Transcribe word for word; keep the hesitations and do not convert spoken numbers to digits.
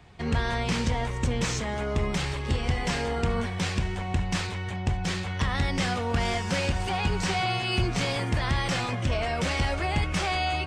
Mine just to show you. I know everything changes. I don't care where it takes.